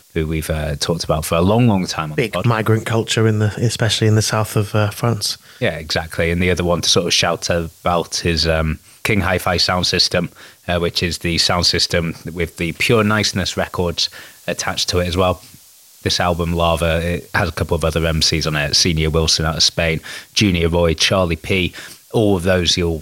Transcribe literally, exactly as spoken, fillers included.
who we've uh, talked about for a long, long time. On Big the migrant culture, in the especially in the south of uh, France. Yeah, exactly. And the other one to sort of shout about is um, King Hi-Fi sound system, uh, which is the sound system with the Pure Niceness records attached to it as well. This album, Lava, it has a couple of other M Cs on it. Senior Wilson out of Spain, Junior Roy, Charlie P. All of those you'll